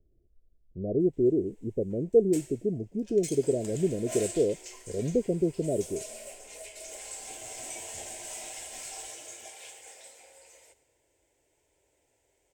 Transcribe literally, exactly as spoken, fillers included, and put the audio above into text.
நிறைய பேர் இப்போ மென்டல் ஹெல்த்துக்கு முக்கியத்துவம் கொடுக்குறாங்கன்னு நினைக்கிறப்போ ரொம்ப சந்தோஷமாக இருக்குது.